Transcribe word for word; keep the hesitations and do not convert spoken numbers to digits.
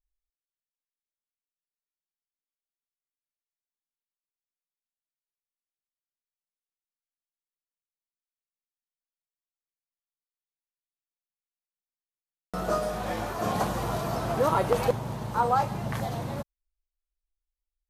No, I just, I like it.